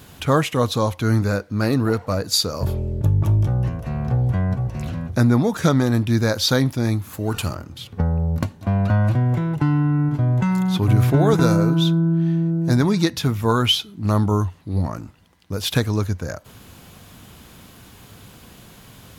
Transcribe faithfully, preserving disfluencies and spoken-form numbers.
Guitar starts off doing that main riff by itself. And then we'll come in and do that same thing four times. So we'll do four of those, and then we get to verse number one. Let's take a look at that.